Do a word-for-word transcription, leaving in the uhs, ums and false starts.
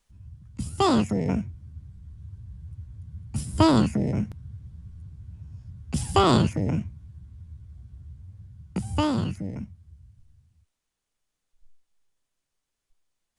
Ferme. Ferme. Ferme. Ferme.